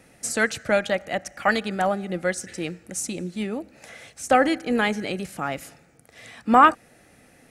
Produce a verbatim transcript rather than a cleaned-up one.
research project at Carnegie Mellon University, the C M U, started in nineteen eighty-five. Mark